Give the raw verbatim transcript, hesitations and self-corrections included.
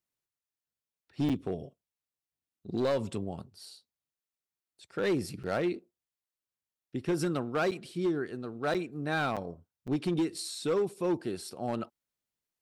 people, loved ones. It's crazy, right? Because in the right here, in the right now, we can get so focused on